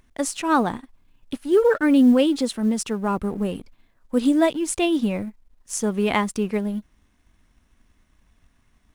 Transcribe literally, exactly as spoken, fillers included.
Estralla, if you were earning wages from Mister Robert Wade, would he let you stay here? Sylvia asked eagerly.